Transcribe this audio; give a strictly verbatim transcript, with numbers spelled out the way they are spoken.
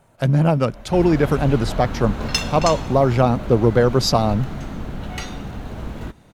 And then on the totally different end of the spectrum, how about L'Argent, the Robert Bresson?